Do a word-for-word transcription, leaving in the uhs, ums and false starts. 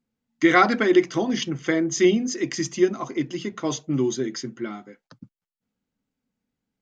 Gerade bei elektronischen Fanzines existieren auch etliche kostenlose Exemplare.